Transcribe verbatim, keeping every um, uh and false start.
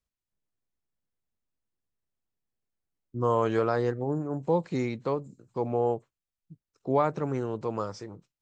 No, yo la hiervo un, un poquito, como cuatro minutos máximo.